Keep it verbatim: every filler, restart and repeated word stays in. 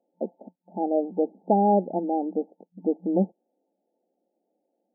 kind of was sad and then just dismissed